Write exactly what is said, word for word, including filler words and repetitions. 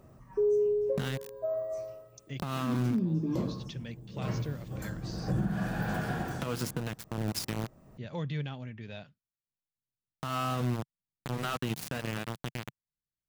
Um, used to make plaster of Paris. Oh, is this the next one? Yeah, or do you not want to do that? Um, well, now that you've said it, I don't think I